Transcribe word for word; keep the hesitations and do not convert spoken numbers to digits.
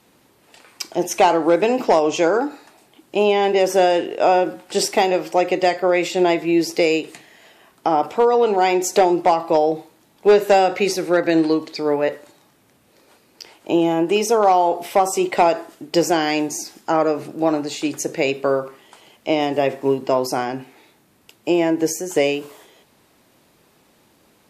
It's got a ribbon closure, and as a, a just kind of like a decoration, I've used a uh, pearl and rhinestone buckle with a piece of ribbon looped through it. And these are all fussy cut designs out of one of the sheets of paper, and I've glued those on. And this is a